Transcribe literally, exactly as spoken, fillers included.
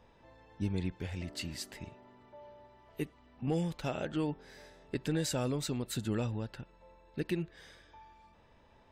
ये मेरी पहली चीज थी। एक मोह था जो इतने सालों से मुझसे जुड़ा हुआ था, लेकिन